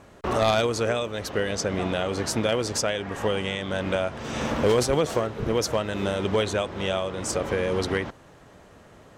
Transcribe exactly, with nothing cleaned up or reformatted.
Uh, it was a hell of an experience. I mean, I was ex I was excited before the game, and uh, it was it was fun. It was fun, and uh, the boys helped me out and stuff. It was great.